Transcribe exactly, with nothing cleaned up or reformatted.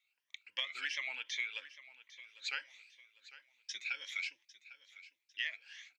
But the reason I wanted to, like, sorry? Sorry? To how official? To how official? Yeah.